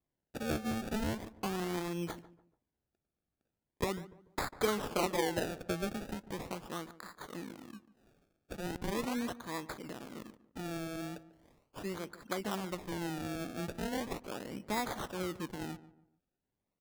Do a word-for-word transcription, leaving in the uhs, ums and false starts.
And they still say that the religious professional action, they live on this call together, and she's like right down on the phone, and the whole story, that's the story people